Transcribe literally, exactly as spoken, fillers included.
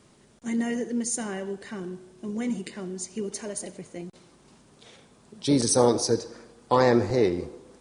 I know that the Messiah will come, and when he comes, he will tell us everything. Jesus answered, I am he.